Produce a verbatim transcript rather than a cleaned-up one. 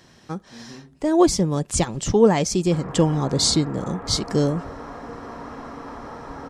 嗯、但为什么讲出来是一件很重要的事呢？史哥，